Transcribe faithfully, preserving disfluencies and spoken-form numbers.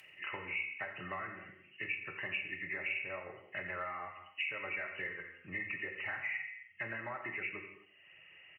because at the moment it's propensity to just sell, and there are sellers out there that need to get cash, and they might be just looking